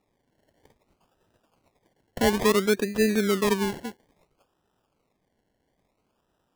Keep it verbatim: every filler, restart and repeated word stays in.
Как заработать деньги на Барвинке?